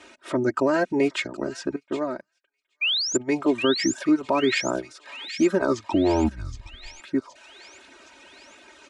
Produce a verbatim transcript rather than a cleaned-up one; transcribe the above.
From the glad nature whence it is derived. The mingled virtue through the body shines, even as glowing pupil.